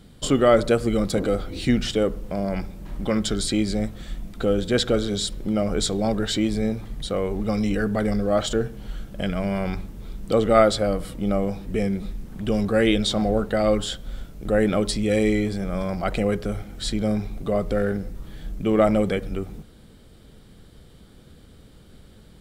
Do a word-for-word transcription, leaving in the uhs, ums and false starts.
Stuttgart is definitely going to take a huge step um, going into the season, because just because it's you know it's a longer season, so we're going to need everybody on the roster, and um, those guys have you know been doing great in summer workouts, great in O T As, and um, I can't wait to see them go out there and do what I know they can do.